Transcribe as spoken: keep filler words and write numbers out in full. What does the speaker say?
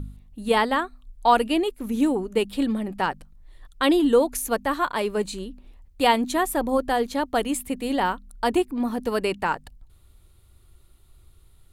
याला organic view देखील म्हणतात आणि लोक स्वतःऐवजी त्यांच्या सभोवतालच्या परिस्थितीला अधिक महत्त्व देतात.